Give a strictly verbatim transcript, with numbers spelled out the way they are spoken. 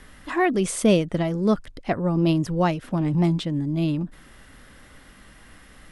I'd hardly say that I looked at Romaine's wife when I mentioned the name.